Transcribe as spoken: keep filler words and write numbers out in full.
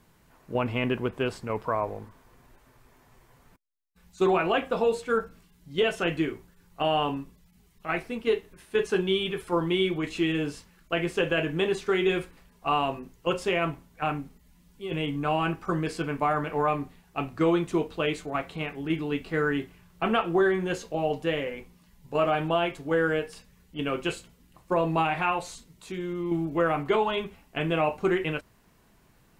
one-handed with this, no problem. So do I like the holster? Yes, I do. Um, I think it fits a need for me, which is, like I said, that administrative. Um, let's say I'm I'm in a non-permissive environment, or I'm I'm going to a place where I can't legally carry. I'm not wearing this all day, but I might wear it, you know, just from my house to where I'm going, and then I'll put it in a